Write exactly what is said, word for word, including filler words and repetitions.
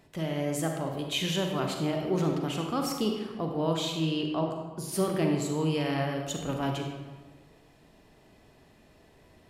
tę zapowiedź, że właśnie Urząd Marszałkowski ogłosi, zorganizuje, przeprowadzi